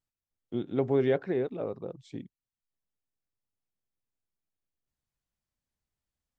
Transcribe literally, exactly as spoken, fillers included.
L- Lo podría creer, la verdad, sí.